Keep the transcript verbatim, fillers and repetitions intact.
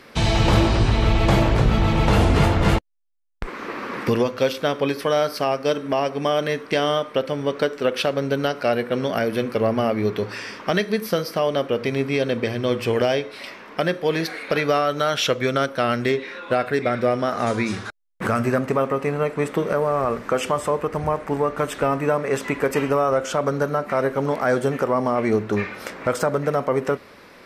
પૂર્વ કચ્છના પોલીસ વડા સાગર બાગમાં અને ત્યાં પ્રથમ વખત રક્ષાબંધનના કાર્યક્રમનું આયોજન કરવામાં આવ્યું હતું. અનેકવિધ સંસ્થાઓના પ્રતિનિધિ અને બહેનો જોડાઈ અને પોલીસ પરિવારના સભ્યોના કાંડે રાખડી બાંધવામાં આવી. ગાંધીધામથી મારા પ્રતિનિધિનો એક વિસ્તૃત અહેવાલ. કચ્છમાં સૌ પ્રથમવાર પૂર્વ કચ્છ ગાંધીધામ એસપી કચેરી દ્વારા રક્ષાબંધનના કાર્યક્રમનું આયોજન કરવામાં આવ્યું હતું. રક્ષાબંધનના પવિત્ર